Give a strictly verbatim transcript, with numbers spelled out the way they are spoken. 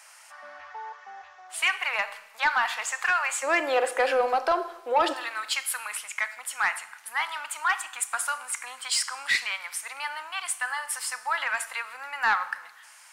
Всем привет! Я Маша Осетрова, и сегодня я расскажу вам о том, можно ли научиться мыслить как математик. Знание математики и способность к аналитическому мышлению в современном мире становятся все более востребованными навыками.